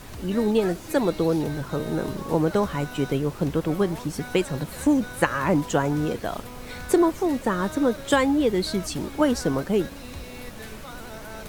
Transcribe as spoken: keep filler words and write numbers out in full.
一路念了这么多年的核能，我们都还觉得有很多的问题是非常的复杂和专业的。这么复杂这么专业的事情，为什么可以